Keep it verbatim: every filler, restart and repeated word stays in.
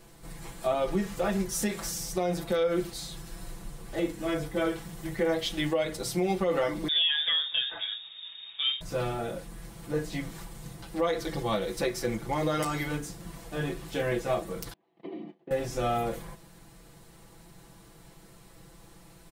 Uh, with, I think, six lines of code, eight lines of code, you can actually write a small program that uh, lets you write a compiler. It takes in command line arguments and it generates output. There's uh,